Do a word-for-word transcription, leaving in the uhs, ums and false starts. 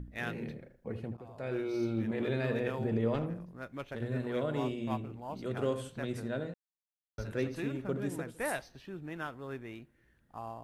Eh, por ejemplo, está el melena de, de león, melena de león y, y otros medicinales, reishi, cordyceps.